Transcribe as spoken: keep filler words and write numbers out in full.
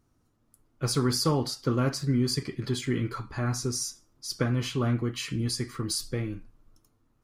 As a result, the Latin music industry encompasses Spanish-language music from Spain.